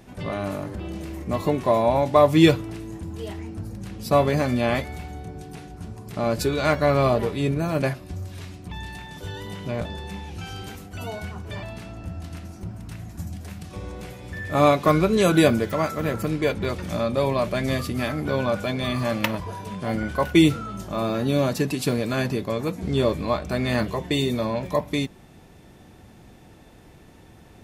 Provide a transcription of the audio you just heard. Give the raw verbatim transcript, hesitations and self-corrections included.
và nó không có bao via so với hàng nhái. À, chữ a ca giê được in rất là đẹp. Đây ạ. À, còn rất nhiều điểm để các bạn có thể phân biệt được à, đâu là tai nghe chính hãng, đâu là tai nghe hàng hàng copy. À, nhưng mà trên thị trường hiện nay thì có rất nhiều loại tai nghe hàng copy, nó copy